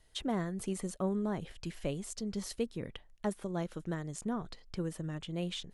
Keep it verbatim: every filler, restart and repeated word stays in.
Each man sees his own life defaced and disfigured, as the life of man is not to his imagination.